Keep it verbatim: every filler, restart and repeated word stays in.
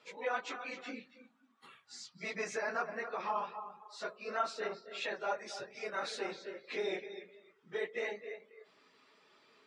आ चुकी थी। बीबी ज़ैनब ने कहा सकीना से, शहजादी सकीना से कि बेटे